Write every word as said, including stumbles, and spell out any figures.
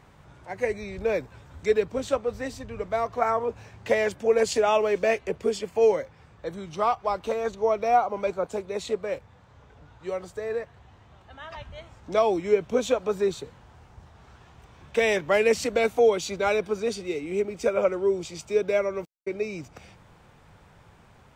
I can't give you nothing. Get in push-up position, do the mount climber, Cash pull that shit all the way back and push it forward. If you drop while Cash going down, I'm going to make her take that shit back. You understand that? Am I like this? No, you're in push-up position. Cash, bring that shit back forward. She's not in position yet. You hear me telling her the rules. She's still down on the fucking knees.